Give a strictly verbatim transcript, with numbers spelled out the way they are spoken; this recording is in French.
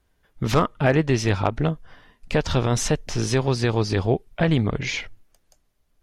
vingt allée des Érables, quatre-vingt-sept, zéro zéro zéro à Limoges